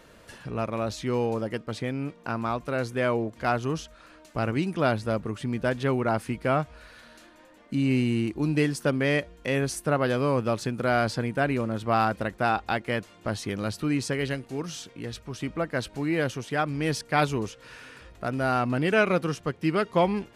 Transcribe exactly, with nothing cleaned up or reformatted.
la relació d'aquest pacient amb altres deu casos per vincles de proximitat geogràfica i un d'ells també és treballador del centre sanitari on es va tractar aquest pacient. L'estudi segueix en curs i és possible que es pugui associar més casos, tant de manera retrospectiva com